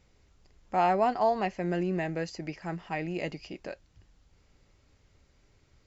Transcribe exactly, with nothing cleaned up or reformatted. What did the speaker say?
but I want all my family members to become highly educated